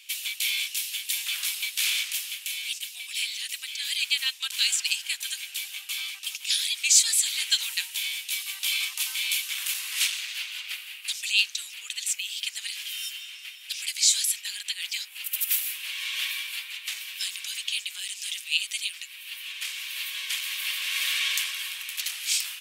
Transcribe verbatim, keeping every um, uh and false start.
എന്റെ മോളെ അല്ലാതെ മറ്റാരെയും ഞാൻ ആത്മാർത്ഥമായി സ്നേഹിക്കാത്തത് എനിക്ക് ആരെയും വിശ്വാസമില്ലാത്തതുകൊണ്ടാണ്. നമ്മളെ ഏറ്റവും കൂടുതൽ സ്നേഹിക്കുന്നവര് നമ്മുടെ വിശ്വാസം തകർന്നു കഴിഞ്ഞാൽ അനുഭവിക്കേണ്ടി വരുന്ന ഒരു വേദനയുണ്ട്.